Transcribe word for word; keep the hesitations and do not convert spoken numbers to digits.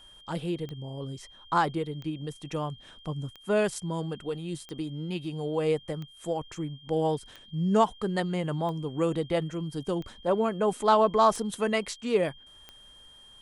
I hated him always. I did indeed, Mister John, from the first moment when he used to be nigging away at them fortry balls, knocking them in among the rhododendrons as though there weren't no flower blossoms for next year.